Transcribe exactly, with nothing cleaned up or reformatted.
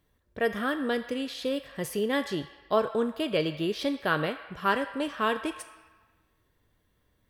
प्रधानमंत्री शेख हसीना जी और उनके डेलीगेशन का मैं भारत में हार्दिक